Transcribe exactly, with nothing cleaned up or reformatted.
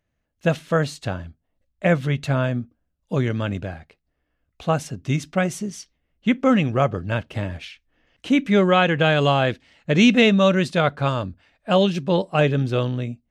The first time, every time, or your money back. Plus, at these prices, you're burning rubber, not cash. Keep your ride or die alive at ebay motors dot com. Eligible items only.